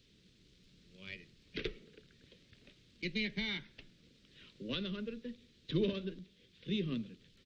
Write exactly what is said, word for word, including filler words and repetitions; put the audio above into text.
Why? Get me a car. One hundred, two hundred, three hundred.